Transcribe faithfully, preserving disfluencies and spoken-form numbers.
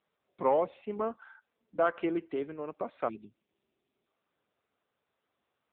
próxima da que ele teve no ano passado.